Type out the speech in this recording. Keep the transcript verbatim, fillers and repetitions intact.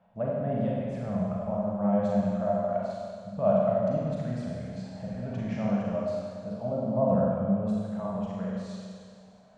Light may yet be thrown upon horizon and crag-crest, but our deepest researches have hitherto shown her to us as only the mother of a most accomplished race.